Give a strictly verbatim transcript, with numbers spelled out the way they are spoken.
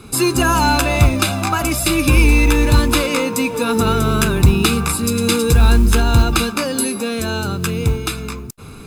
कहानी च रांझा बदल गया वे।